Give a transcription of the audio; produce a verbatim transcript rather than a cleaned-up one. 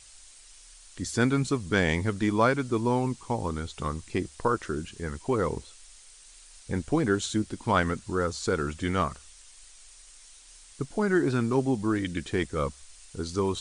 Descendants of Bang have delighted the lone colonist on Cape Partridge and quails, and pointers suit the climate whereas setters do not. The pointer is a noble breed to take up, as those